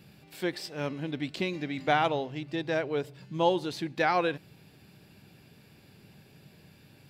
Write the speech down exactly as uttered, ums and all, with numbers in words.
fix um, him to be king, to be battle. He did that with Moses, who doubted.